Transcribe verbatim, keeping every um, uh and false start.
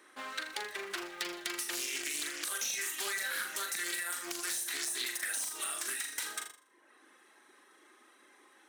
Ночи в боях, батарях, блистив зрідка слави.